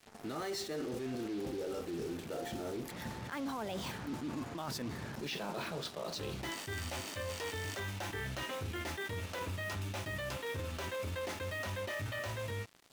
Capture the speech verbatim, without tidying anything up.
Nice, gentle Vindaloo will be a lovely little introduction, I think. I'm Holly. M Martin. We should have a house party.